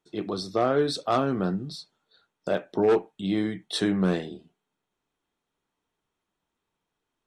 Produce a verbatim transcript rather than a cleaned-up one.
It was those omens that brought you to me.